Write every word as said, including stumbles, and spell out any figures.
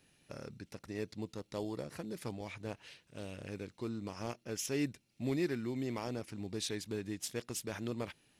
بتقنيات متطورة. خلينا نفهم واحدة هذا الكل مع السيد منير اللومي معنا في المباشر رئيس بلدية صفاقس. صباح النور، مرحبا.